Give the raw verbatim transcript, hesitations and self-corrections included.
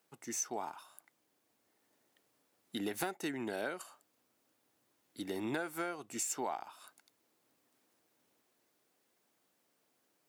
du soir. Il est vingt et une heures. Il est neuf heures du soir.